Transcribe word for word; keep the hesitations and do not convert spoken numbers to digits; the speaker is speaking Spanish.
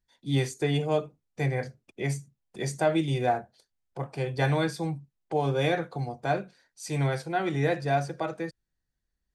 y este hijo tener es- esta habilidad, porque ya no es un poder como tal, sino es una habilidad, ya hace parte